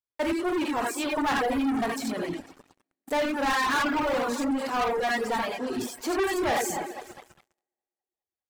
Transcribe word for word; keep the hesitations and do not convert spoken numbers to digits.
रिफोरनि फारसे खमादारि मोनदांथि मोनो जायफोरा आबहावायाव सोमजिथाव गाज्रि जानायखौ एसेबो जिंगासिया